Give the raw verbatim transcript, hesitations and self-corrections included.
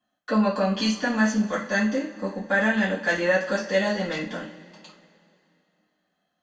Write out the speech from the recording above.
Como conquista más importante, ocuparon la localidad costera de Mentón.